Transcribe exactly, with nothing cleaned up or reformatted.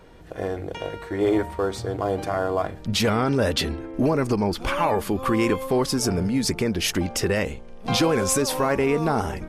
and a creative person my entire life. John Legend, one of the most powerful creative forces in the music industry today. Join us this Friday at nine